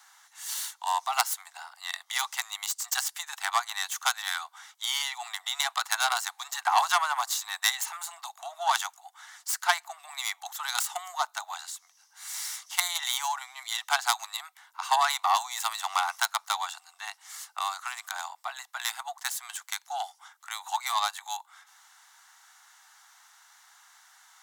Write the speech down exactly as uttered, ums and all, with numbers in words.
어, 빨랐습니다. 예, 미어캣님이 진짜 스피드 대박이네요. 축하드려요. 이일공님 리니 아빠 대단하세요. 문제 나오자마자 맞히시네. 내일 삼승도 고고하셨고 스카이공공님이 목소리가 성우 같다고 하셨습니다. 케이 일 이오육님 일팔사구님 하와이 마우이 섬이 정말 안타깝다고 하셨는데 어, 그러니까요. 빨리 빨리 회복됐으면 좋겠고 그리고 거기 와가지고